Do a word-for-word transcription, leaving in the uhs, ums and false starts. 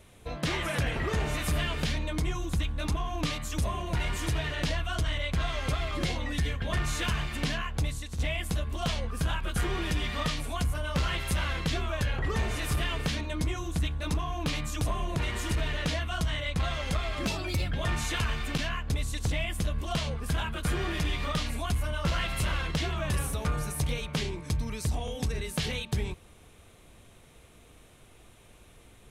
You better lose yourself in the music the moment you own it. You better never let it go. You only get one shot, do not miss your chance to blow. This opportunity comes once in a lifetime. You better lose yourself in the music the moment you own it. You better never let it go. You only get one shot, do not miss your chance to blow. This opportunity comes once in a lifetime. You better. The soul's escaping through this hole that is gaping.